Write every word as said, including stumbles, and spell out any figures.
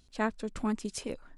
Chapter twenty-two.